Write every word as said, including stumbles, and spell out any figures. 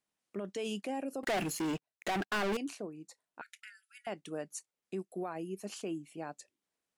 Blodeugerdd o gerddi gan Alun Llwyd ac Elwyn Edwards yw Gwaedd y Lleiddiad.